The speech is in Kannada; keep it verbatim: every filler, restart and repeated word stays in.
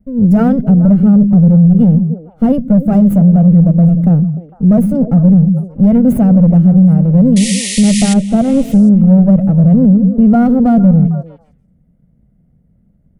ಜಾನ್ ಅಬ್ರಹಾಂ ಅವರೊಂದಿಗೆ ಹೈ ಪ್ರೊಫೈಲ್ ಸಂಬಂಧದ ಬಳಿಕ ಬಸು ಅವರು ಎರಡು ಸಾವಿರದ ಹದಿನಾರರಲ್ಲಿ ನಟ ಕರಣ್ ಸಿಂಗ್ ಗ್ರೋವರ್ ಅವರನ್ನು ವಿವಾಹವಾದರು.